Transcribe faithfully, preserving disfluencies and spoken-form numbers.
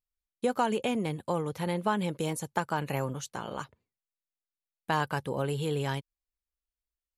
joka oli ennen ollut hänen vanhempiensa takanreunustalla. Pääkatu oli hiljainen.